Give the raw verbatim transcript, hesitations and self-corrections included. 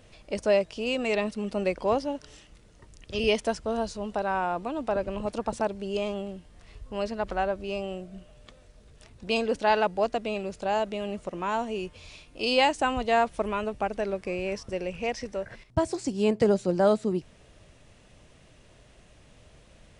estoy aquí, me dieron un montón de cosas y estas cosas son para, bueno, para que nosotros pasar bien, como dicen la palabra, bien, bien ilustradas las botas, bien ilustradas, bien uniformadas y, y ya estamos ya formando parte de lo que es del ejército. Paso siguiente, los soldados ubicados